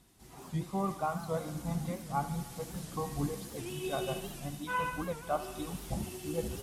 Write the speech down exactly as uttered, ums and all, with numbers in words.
Before guns were invented, army stethoscope bullets at each other, and if a bullet touched you, you had to